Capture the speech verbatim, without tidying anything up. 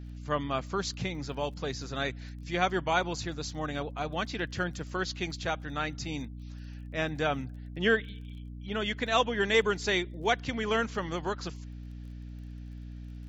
from uh, First Kings of all places. And I, if you have your Bibles here this morning, I, I want you to turn to First Kings chapter nineteen. And um, and you're, you know, you can elbow your neighbor and say, what can we learn from the works of